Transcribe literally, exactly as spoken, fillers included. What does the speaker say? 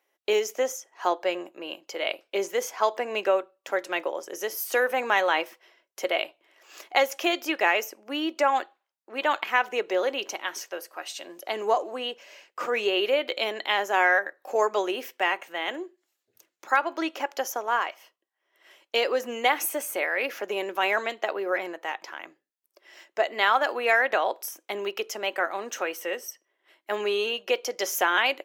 is this helping me today? Is this helping me go towards my goals? Is this serving my life today? As kids, you guys, we don't we don't have the ability to ask those questions. And what we created in as our core belief back then probably kept us alive. It was necessary for the environment that we were in at that time. But now that we are adults and we get to make our own choices and we get to decide